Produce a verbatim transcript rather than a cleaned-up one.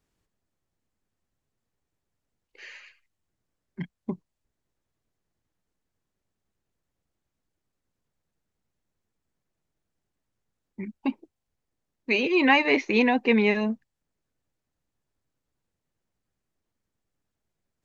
Sí, no hay vecinos, qué miedo.